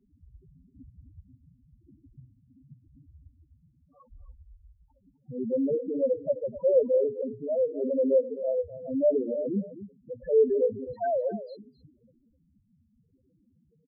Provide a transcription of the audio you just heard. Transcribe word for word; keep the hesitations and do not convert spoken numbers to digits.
We've been making it a couple of holidays, and tonight we're going to look at another one, the parable of the talents.